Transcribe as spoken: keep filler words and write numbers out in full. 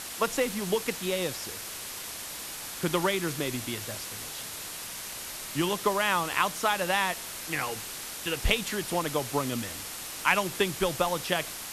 Let's say if you look at the A F C, could the Raiders maybe be a destination? You look around, outside of that, you know, do the Patriots want to go bring them in? I don't think Bill Belichick